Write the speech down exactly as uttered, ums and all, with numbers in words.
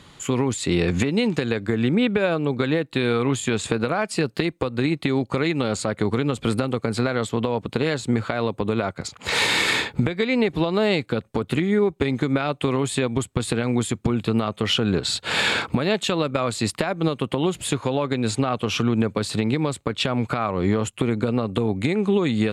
su Rusija. Vienintelė galimybė nugalėti Rusijos federaciją tai padaryti Ukrainoje, sakė Ukrainos prezidento kanceliarijos vadovo patarėjas Michailo Podoliakas. Begaliniai planai, kad po trijų, penkių metų Rusija bus pasirengusi pulti NATO šalis. Mane čia labiausiai stebina totalus psichologinis NATO šalių nepasirengimas pačiam karui. Jos turi gana daug ginklų, jie